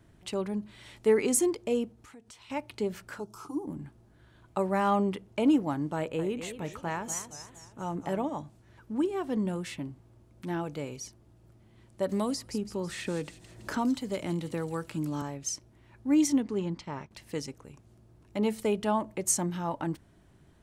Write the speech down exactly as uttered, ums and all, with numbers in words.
children, there isn't a protective cocoon around anyone by age, by, age, by class, class. Um, at all. We have a notion nowadays that most people should come to the end of their working lives reasonably intact physically. And if they don't, it's somehow unfair.